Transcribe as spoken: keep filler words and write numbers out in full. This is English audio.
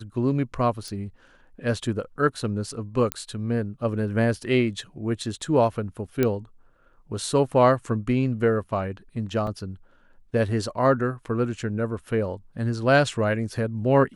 gloomy prophecy as to the irksomeness of books to men of an advanced age, which is too often fulfilled, was so far from being verified in Johnson that his ardor for literature never failed, and his last writings had more